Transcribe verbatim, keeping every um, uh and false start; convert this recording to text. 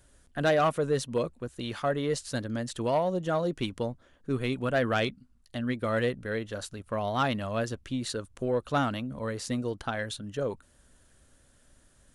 And I offer this book with the heartiest sentiments to all the jolly people who hate what I write, and regard it, very justly for all I know, as a piece of poor clowning or a single tiresome joke.